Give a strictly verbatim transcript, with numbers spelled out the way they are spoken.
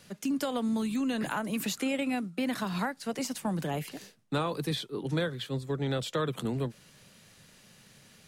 tientallen miljoenen aan investeringen binnengeharkt. Wat is dat voor een bedrijfje? Nou, het is opmerkelijk, want het wordt nu naar het start-up genoemd.